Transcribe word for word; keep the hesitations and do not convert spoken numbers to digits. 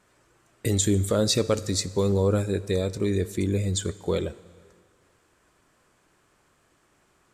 En su infancia participó en obras de teatro y desfiles en su escuela.